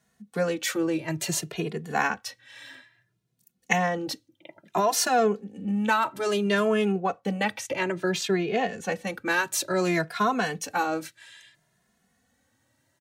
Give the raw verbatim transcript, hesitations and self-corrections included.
really truly anticipated that. And also not really knowing what the next anniversary is. I think Matt's earlier comment of